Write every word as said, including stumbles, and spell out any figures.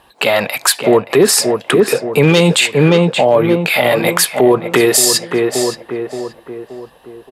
can export this to the image, image, or you can export this